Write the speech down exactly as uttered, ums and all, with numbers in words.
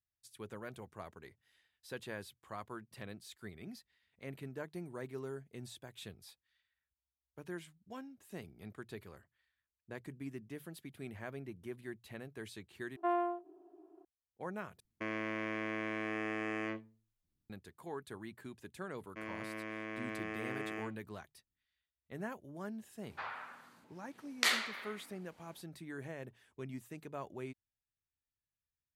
with a rental property, such as proper tenant screenings and conducting regular inspections. But there's one thing in particular that could be the difference between having to give your tenant their security or not. Into court to recoup the turnover costs due to damage or neglect. And that one thing likely isn't the first thing that pops into your head when you think about ways